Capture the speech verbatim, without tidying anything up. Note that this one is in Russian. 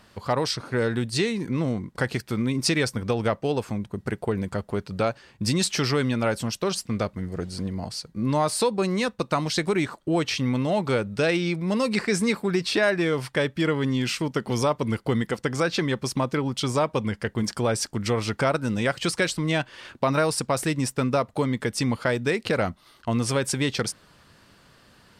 хороших людей, ну, каких-то ну, интересных Долгополов, он такой прикольный какой-то, да. Денис Чужой мне нравится, он же тоже стендапами вроде занимался. Но особо нет, потому что, я говорю, их очень много, да и многих из них уличали в копировании шуток у западных комиков. Так зачем я посмотрю лучше западных, какую-нибудь классику Джорджа Карлина? Я хочу сказать, что мне понравился последний стендап комика Тима Хайдекера, он называется «Вечер».